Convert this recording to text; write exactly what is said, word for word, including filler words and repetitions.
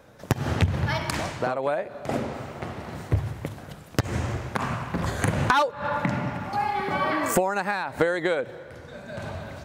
That away. Out. Four and a half. Very good.